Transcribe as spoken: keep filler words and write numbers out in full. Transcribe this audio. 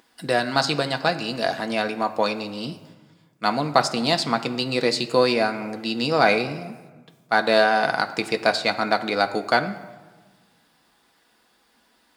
Dan masih banyak lagi, nggak hanya lima poin ini. Namun pastinya semakin tinggi resiko yang dinilai pada aktivitas yang hendak dilakukan,